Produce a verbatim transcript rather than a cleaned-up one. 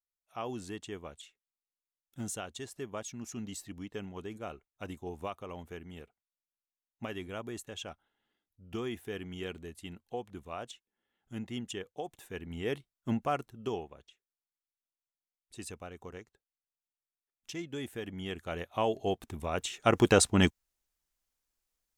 au zece vaci. Însă aceste vaci nu sunt distribuite în mod egal, adică o vacă la un fermier. Mai degrabă este așa, doi fermieri dețin opt vaci, în timp ce opt fermieri împart două vaci. Ți se pare corect? Cei doi fermieri care au opt vaci ar putea spune: